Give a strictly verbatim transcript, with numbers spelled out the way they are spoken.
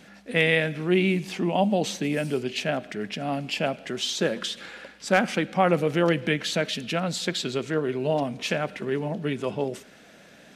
and read through almost the end of the chapter, John chapter six. It's actually part of a very big section. John six is a very long chapter. We won't read the whole thing.